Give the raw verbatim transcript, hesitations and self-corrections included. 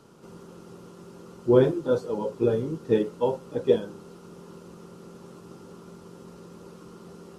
When does our plane take off again?